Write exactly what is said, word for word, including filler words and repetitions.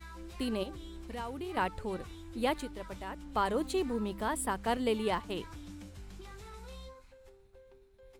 तिने राउडी राठोर या चित्रपटात पारोची भूमिका साकारलेली आहे.